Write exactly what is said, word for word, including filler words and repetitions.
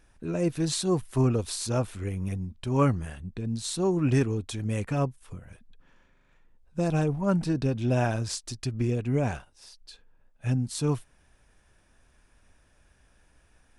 Life is so full of suffering and torment, and so little to make up for it, that I wanted at last to be at rest, and so